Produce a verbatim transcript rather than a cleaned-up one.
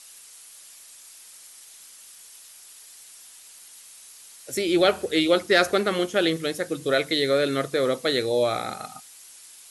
Sí, igual, igual te das cuenta mucho de la influencia cultural que llegó del norte de Europa, llegó a,